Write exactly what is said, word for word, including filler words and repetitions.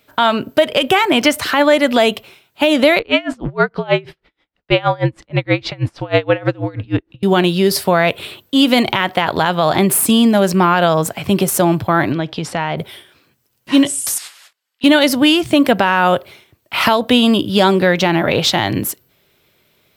Um, but again, it just highlighted like, hey, there is work-life balance, integration, sway, whatever the word you, you want to use for it, even at that level. And seeing those models, I think, is so important, like you said. Yes. You know, you know, as we think about helping younger generations,